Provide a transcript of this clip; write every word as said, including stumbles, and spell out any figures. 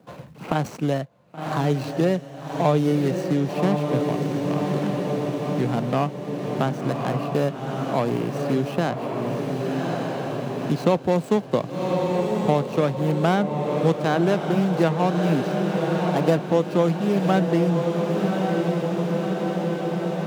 فصل هجده آیه سی و شش بخوانید. یوحنا فصل هجده آیه سی و شش. عیسی پاسخ داد: پادشاهی من متعلق به این جهان نیست. اگر پادشاهی من به این